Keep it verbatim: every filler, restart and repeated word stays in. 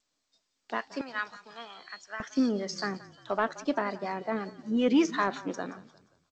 وقتی میرم خونه، از وقتی میرسم تا وقتی که برگردم یه ریز حرف میزنم.